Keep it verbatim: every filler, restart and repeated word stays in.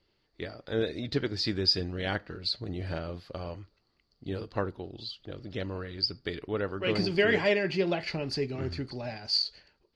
Yeah, and you typically see this in reactors when you have, um, you know, the particles, you know, the gamma rays, the beta, whatever. Right, because a very high energy electron, say, going mm-hmm. through glass,